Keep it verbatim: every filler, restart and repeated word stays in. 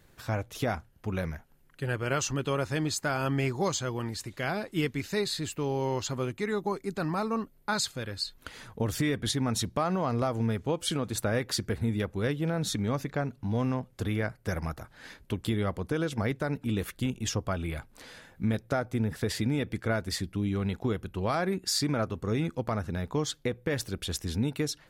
χαρτιά που λέμε. Και να περάσουμε τώρα, Θέμη, στα αμιγώς αγωνιστικά. Οι επιθέσεις το Σαββατοκύριακο ήταν μάλλον άσφαιρες. Ορθή επισήμανση πάνω, αν λάβουμε υπόψη ότι στα έξι παιχνίδια που έγιναν σημειώθηκαν μόνο τρία τέρματα. Το κύριο αποτέλεσμα ήταν η λευκή ισοπαλία. Μετά την χθεσινή επικράτηση του Ιωνικού επί του Άρη, σήμερα το πρωί ο Παναθηναϊκός επέστρεψε στις νίκες